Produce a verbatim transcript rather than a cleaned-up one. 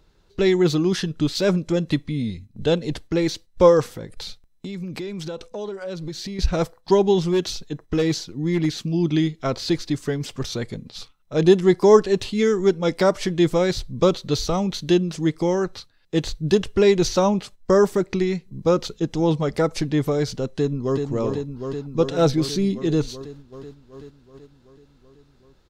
Play resolution to seven twenty p, then it plays perfect. Even games that other S B Cs have troubles with, it plays really smoothly at sixty frames per second. I did record it here with my capture device, but the sound didn't record. It did play the sound perfectly, but it was my capture device that didn't work well. But as you see, it is